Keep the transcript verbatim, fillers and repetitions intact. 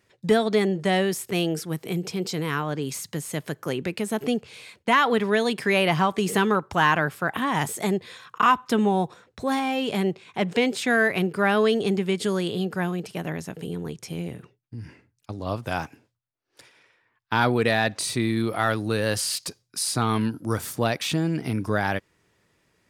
build in those things with intentionality specifically, because I think that would really create a healthy summer platter for us and optimal play and adventure and growing individually and growing together as a family too. I love that. I would add to our list some reflection and gratitude.